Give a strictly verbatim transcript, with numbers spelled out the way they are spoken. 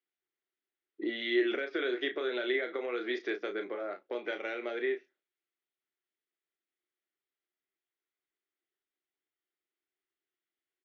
¿Y el resto de los equipos en la liga, cómo los viste esta temporada? Ponte al Real Madrid.